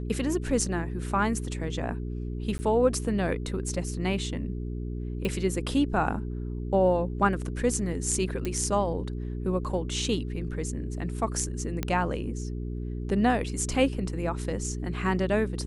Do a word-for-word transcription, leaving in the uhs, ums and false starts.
If it is a prisoner who finds the treasure, he forwards the note to its destination. If it is a keeper, or one of the prisoners secretly sold, who are called sheep in prisons and foxes in the galleys, the note is taken to the office and handed over to